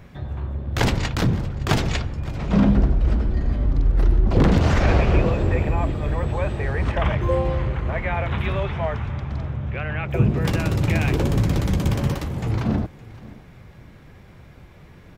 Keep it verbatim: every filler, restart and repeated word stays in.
Kilo's taking off from the northwest here, incoming. I got him, Kilo's marked. Gunner, knock those birds out of the sky.